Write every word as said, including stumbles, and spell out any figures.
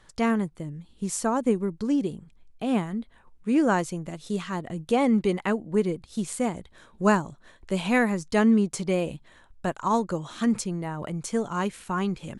down at them, he saw they were bleeding, and, realizing that he had again been outwitted, he said, "Well, the hare has done me today, but I'll go hunting now until I find him."